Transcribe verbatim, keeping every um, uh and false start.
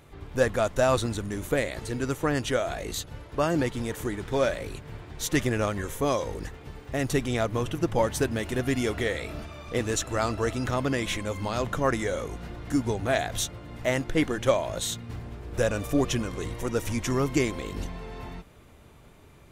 That got thousands of new fans into the franchise by making it free to play, sticking it on your phone, and taking out most of the parts that make it a video game in this groundbreaking combination of mild cardio, Google Maps, and paper toss that unfortunately for the future of gaming